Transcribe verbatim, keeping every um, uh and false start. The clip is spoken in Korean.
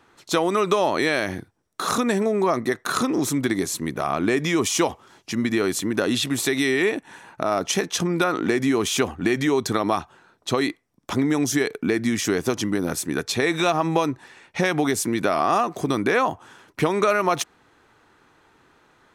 자, 오늘도 예, 큰 행운과 함께 큰 웃음 드리겠습니다. 라디오쇼 준비되어 있습니다. 이십일 세기 아, 최첨단 라디오쇼, 라디오 드라마 저희 박명수의 라디오쇼에서 준비해놨습니다. 제가 한번 해보겠습니다. 코너인데요. 병가를 맞추